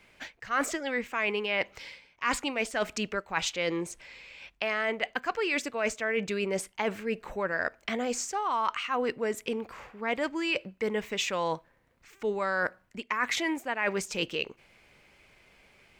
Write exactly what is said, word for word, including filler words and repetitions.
constantly refining it, asking myself deeper questions. And a couple years ago, I started doing this every quarter, and I saw how it was incredibly beneficial for the actions that I was taking.